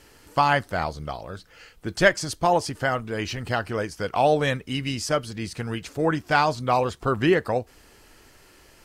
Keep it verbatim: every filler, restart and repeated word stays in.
five thousand dollars. The Texas Policy Foundation calculates that all-in E V subsidies can reach forty thousand dollars per vehicle.